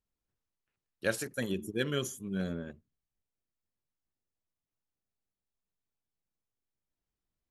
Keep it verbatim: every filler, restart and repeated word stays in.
Gerçekten yetiremiyorsun yani.